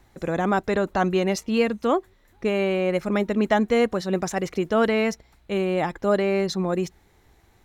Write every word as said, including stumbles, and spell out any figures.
programa, pero también es cierto que de forma intermitente pues suelen pasar escritores, eh, actores, humoristas,